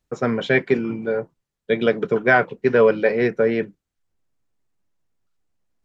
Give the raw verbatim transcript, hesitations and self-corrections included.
مثلا مشاكل، رجلك بتوجعك وكده ولا ايه؟ طيب.